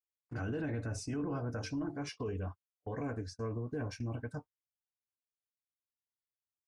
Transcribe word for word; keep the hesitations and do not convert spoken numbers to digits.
Galderak eta ziurgabetasunak asko dira, horregatik zabaldu dute hausnarketa.